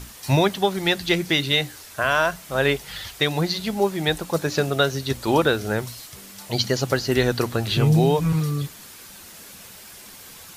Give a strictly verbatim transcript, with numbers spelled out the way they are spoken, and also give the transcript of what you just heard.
Um monte de movimento de R P G. Ah, olha aí. Tem um monte de movimento acontecendo nas editoras, né? A gente tem essa parceria Retropunk Jambô. Hum.